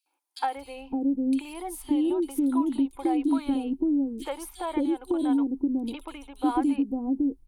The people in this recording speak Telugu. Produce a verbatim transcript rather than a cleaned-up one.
అరే క్లియరెన్స్ సేల్లో డిస్కౌంట్లు ఇప్పుడు అయిపోయాయి. తెరిస్తారని అనుకున్నాను. ఇప్పుడు ఇది బాధే.